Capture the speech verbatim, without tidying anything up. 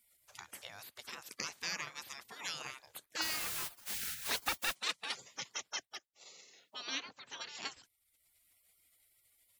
confused because I thought I was in Fruitaland. Well, modern fertility has